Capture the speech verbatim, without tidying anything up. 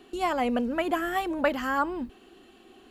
เหี้ยอะไรมันไม่ได้มึงไปทำ